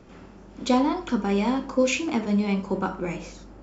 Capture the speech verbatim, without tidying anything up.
Jalan Kebaya Coldstream Avenue and Gombak Rise